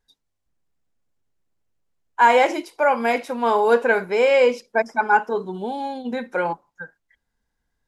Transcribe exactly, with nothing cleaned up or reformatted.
Aí a gente promete uma outra vez que vai chamar todo mundo e pronto.